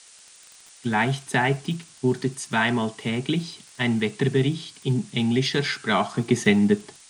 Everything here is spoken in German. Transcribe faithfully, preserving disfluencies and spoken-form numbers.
Gleichzeitig wurde zweimal täglich ein Wetterbericht in englischer Sprache gesendet.